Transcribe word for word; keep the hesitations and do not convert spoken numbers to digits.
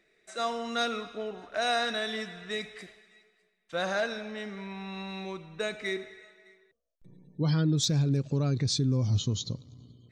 يسرنا القرآن للذكر فهل من مدكر waxaanu sahlay quraanka si loo xasuusto